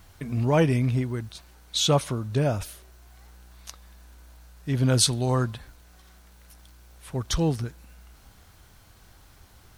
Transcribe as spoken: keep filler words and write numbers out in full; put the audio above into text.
in writing, he would suffer death, even as the Lord foretold it.